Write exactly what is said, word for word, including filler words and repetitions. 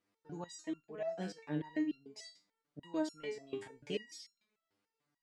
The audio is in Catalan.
Dues temporades en alevins, dues més en infantils.